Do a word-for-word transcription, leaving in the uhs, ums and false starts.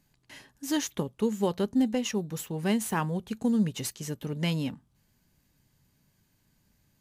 Защото вотът не беше обусловен само от икономически затруднения.